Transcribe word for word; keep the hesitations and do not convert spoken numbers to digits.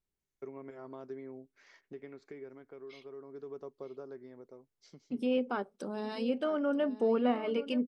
करूंगा, मैं आम आदमी हूँ। लेकिन उसके घर में करोड़ों करोड़ों के तो बताओ पर्दा लगे हैं, बताओ। ये बात तो है, ये तो उन्होंने बोला है, लेकिन